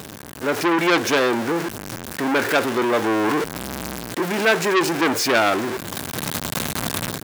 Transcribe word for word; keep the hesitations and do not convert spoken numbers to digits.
la teoria gender, il mercato del lavoro, i villaggi residenziali,